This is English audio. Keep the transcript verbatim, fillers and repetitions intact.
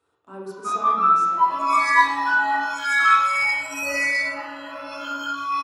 I was beside myself.